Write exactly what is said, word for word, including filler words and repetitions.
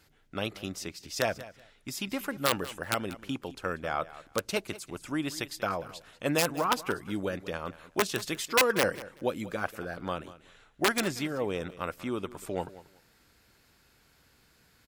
nineteen sixty-seven. You see different numbers for how many people turned out, but tickets were three to six dollars, and that roster you went down was just extraordinary, what you got for that money. We're going to zero in on a few of the performers.